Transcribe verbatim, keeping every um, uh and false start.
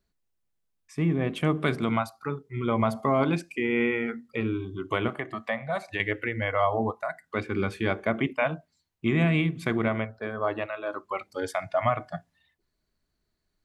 Sí, de hecho, pues lo más, pro- lo más probable es que el vuelo que tú tengas llegue primero a Bogotá, que pues es la ciudad capital, y de ahí seguramente vayan al aeropuerto de Santa Marta.